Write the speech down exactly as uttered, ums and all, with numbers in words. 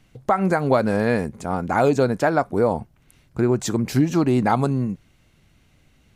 국방장관을 나흘 전에 잘랐고요. 그리고 지금 줄줄이 남은